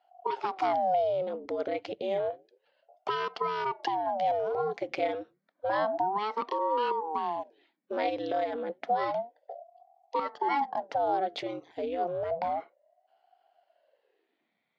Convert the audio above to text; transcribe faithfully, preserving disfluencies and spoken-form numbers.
weko jami labute ki in pe itwero timo gin mo keken ento weko imin bar ma iloyo matwal pikne atoro cwiny ayom mada.